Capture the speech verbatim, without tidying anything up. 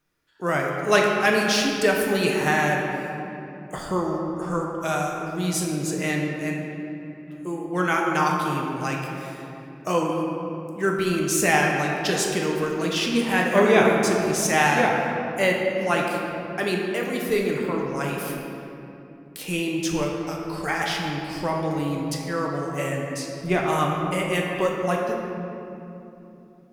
Right. Like, I mean, she definitely had her her, uh, reasons and and we're not knocking, like, "Oh, you're being sad, like, just get over it." Like, she had Oh, every right yeah. to be Yeah. sad, and, like, I mean, everything in her life came to a a crashing, crumbling, terrible end, Yeah. um, a and but, like, the